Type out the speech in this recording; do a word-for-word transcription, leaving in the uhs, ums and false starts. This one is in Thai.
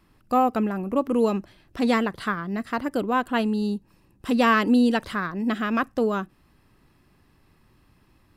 ก็กำลังรวบรวมพยานหลักฐานนะคะถ้าเกิดว่าใครมีพยานมีหลักฐานนะคะมัดตัว